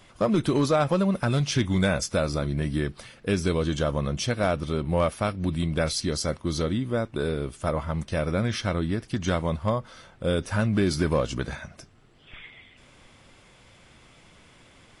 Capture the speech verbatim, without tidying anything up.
خانم دکتر، اوضاع احوالمون الان چگونه است در زمینه ازدواج جوانان؟ چقدر موفق بودیم در سیاستگذاری و فراهم کردن شرایط که جوانها تن به ازدواج بدهند؟